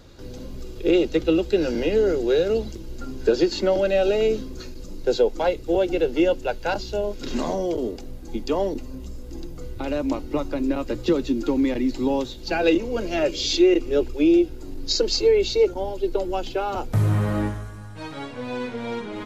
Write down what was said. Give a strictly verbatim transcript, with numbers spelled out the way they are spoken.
Hey, take a look in the mirror, güero. Does it snow in L A? Does a white boy get a Via Placazo? No, he don't. I'd have my placa now if the judge didn't throw me out these laws. Charlie, you wouldn't have shit, milkweed. Some serious shit, Holmes, that don't wash off.